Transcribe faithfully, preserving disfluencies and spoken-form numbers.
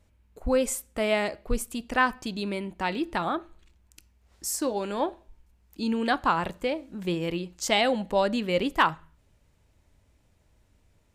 queste, questi tratti di mentalità sono in una parte veri, c'è un po' di verità.